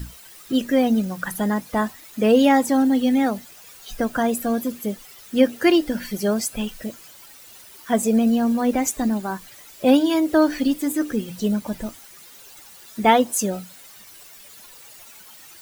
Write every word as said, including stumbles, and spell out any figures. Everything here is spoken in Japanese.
幾重にも重なったレイヤー状の夢を一階層ずつゆっくりと浮上していく。はじめに思い出したのは延々と降り続く雪のこと。大地を